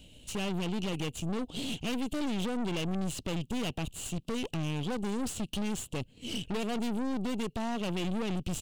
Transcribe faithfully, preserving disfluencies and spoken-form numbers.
Vallée de la Gatineau, invitant les jeunes de la municipalité à participer à un rodéo cycliste. Le rendez-vous de départ avait lieu à l'épicerie